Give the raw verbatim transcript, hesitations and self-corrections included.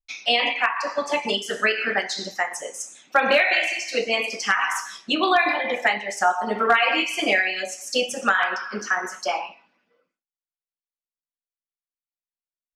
and practical techniques of rape prevention defenses. From bare basics to advanced attacks, you will learn how to defend yourself in a variety of scenarios, states of mind, and times of day.